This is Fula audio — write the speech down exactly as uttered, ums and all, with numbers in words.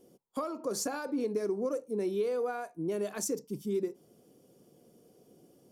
holko saabi nder wuro ina yeewa nyande aset kikiiɗe